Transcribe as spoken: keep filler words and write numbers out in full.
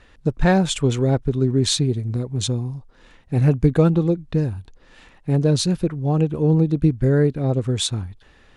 The past was rapidly receding, that was all, and had begun to look dead, and as if it wanted only to be buried out of her sight.